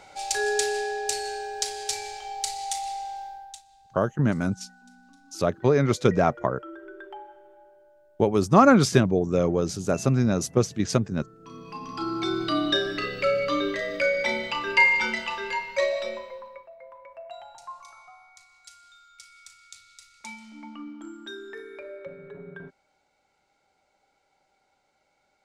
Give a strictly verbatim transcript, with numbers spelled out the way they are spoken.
Prior commitments. So I completely understood that part. What was not understandable, though, was is that something that was supposed to be something that